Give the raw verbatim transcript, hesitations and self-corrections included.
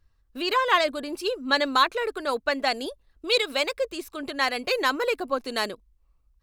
విరాళాల గురించి మనం మాట్లాడుకున్న ఒప్పందాన్ని మీరు వెనక్కి తీసుకుంటున్నారంటే నమ్మలేకపోతున్నాను.